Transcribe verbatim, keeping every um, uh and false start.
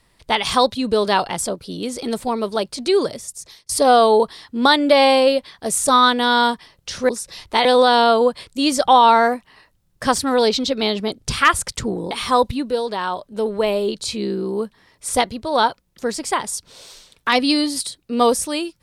that help you build out S O Ps in the form of like to-do lists. So Monday, Asana, Trello, Trello, these are customer relationship management task tools that help you build out the way to set people up for success. I've used mostly